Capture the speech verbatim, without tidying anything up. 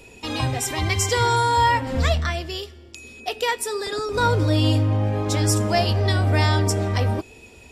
New best friend next door. Hi, Ivy. It gets a little lonely just waiting around. I